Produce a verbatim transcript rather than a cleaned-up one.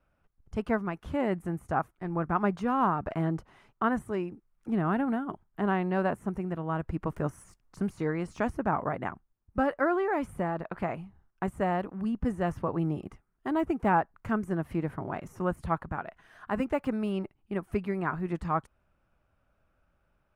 take care of my kids and stuff? And what about my job? And honestly, you know, I don't know. And I know that's something that a lot of people feel s- some serious stress about right now. But earlier I said, okay, I said, we possess what we need. And I think that comes in a few different ways. So let's talk about it. I think that can mean, you know, figuring out who to talk to.